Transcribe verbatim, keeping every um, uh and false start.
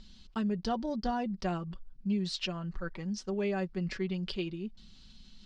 I'm a double-dyed dub, mused John Perkins, the way I've been treating Katie.